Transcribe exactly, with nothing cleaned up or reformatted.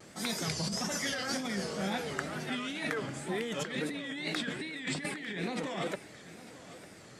Три, четыре, четыре, четыре. Ну что?